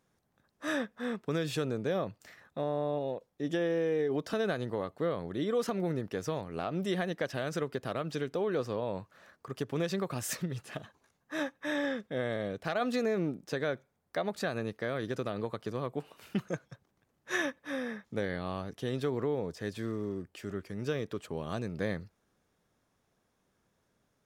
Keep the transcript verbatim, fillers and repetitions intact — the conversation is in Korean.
보내주셨는데요. 어, 이게 오타는 아닌 것 같고요. 우리 일오삼공님께서 람디 하니까 자연스럽게 다람쥐를 떠올려서 그렇게 보내신 것 같습니다. 예, 다람쥐는 제가 까먹지 않으니까요. 이게 더 나은 것 같기도 하고. 네, 아, 개인적으로 제주 귤을 굉장히 또 좋아하는데,